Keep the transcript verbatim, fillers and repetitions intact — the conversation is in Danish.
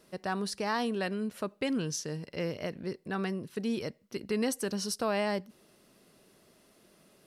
at der måske er en eller anden forbindelse, øh, at når man, fordi at det, det næste, der så står, er, at